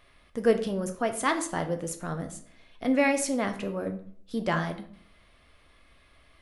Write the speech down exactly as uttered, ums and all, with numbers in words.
The good king was quite satisfied with this promise, and very soon afterward he died.